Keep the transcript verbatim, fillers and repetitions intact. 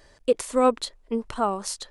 It throbbed and passed.